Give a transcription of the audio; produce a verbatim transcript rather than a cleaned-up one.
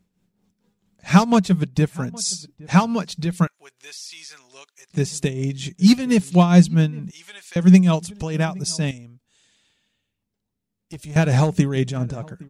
How much of a difference, how much, of a difference, how much different would this season look at this stage, even if Wiseman, even if everything else played out the same, if you had a healthy Ray John Tucker?